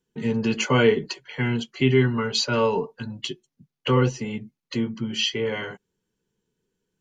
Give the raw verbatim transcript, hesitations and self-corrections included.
In Detroit to parents Peter Marcel and Dorothy Dubouchier.